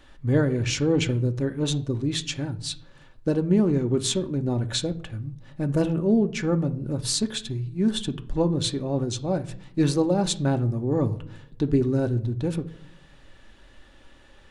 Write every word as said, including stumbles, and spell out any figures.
Mary assures her that there isn't the least chance, that Amelia would certainly not accept him, and that an old German of sixty, used to diplomacy all his life, is the last man in the world to be led into difficulty.